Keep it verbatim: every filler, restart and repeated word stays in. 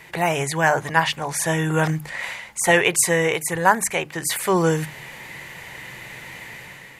play as well at the National. So um, so it's a it's a landscape that's full of